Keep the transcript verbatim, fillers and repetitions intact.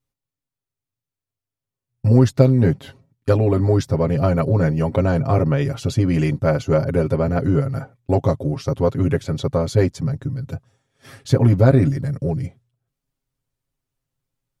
Muistan nyt, ja luulen muistavani aina unen, jonka näin armeijassa siviiliin pääsyä edeltävänä yönä, lokakuussa tuhatyhdeksänsataaseitsemänkymmentä. Se oli värillinen uni.